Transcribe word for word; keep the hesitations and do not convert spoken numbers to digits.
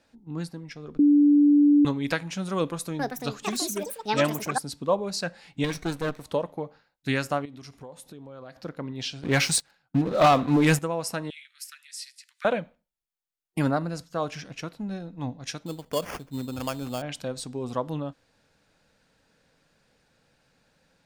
Ми з ним нічого зробили. Ну, і так нічого не зробили, просто він просто захотів собі, я, я йому щось не сподобався, я вже коли здав повторку, то я здав її дуже просто, і моя лекторка мені ще, я щось, а, я здавав останні, останні ці папери, і вона мене запитала, а чого ти не, ну, а чого ти не повторку, ти ніби нормально знаєш, то я все було зроблено.